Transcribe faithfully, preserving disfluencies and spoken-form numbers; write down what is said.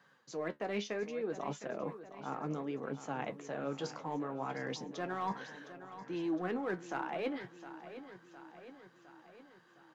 resort that I showed you is also uh, on the leeward side, so just calmer waters in general. The windward side